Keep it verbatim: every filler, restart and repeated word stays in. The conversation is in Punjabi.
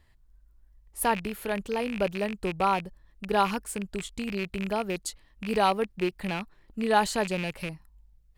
ਸਾਡੀ ਫਰੰਟਲਾਈਨ ਬਦਲਣ ਤੋਂ ਬਾਅਦ ਗ੍ਰਾਹਕ ਸੰਤੁਸ਼ਟੀ ਰੇਟਿੰਗਾਂ ਵਿੱਚ ਗਿਰਾਵਟ ਦੇਖਣਾ ਨਿਰਾਸ਼ਾਜਨਕ ਹੈ।